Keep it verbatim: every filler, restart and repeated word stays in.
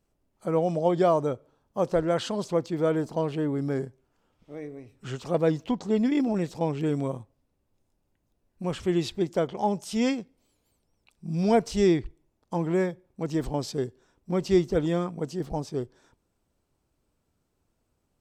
Alors on me regarde, ah, t'as de la chance, toi tu vas à l'étranger, oui, mais oui, oui. Je travaille toutes les nuits, mon étranger, moi. Moi, je fais les spectacles entiers, moitié anglais, moitié français, moitié italien, moitié français.